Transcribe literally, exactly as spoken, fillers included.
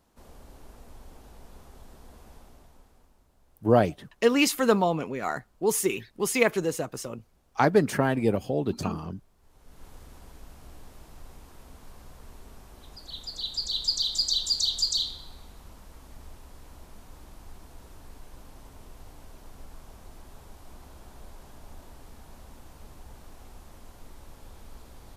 Right. At least for the moment we are. We'll see. We'll see after this episode. I've been trying to get a hold of Tom.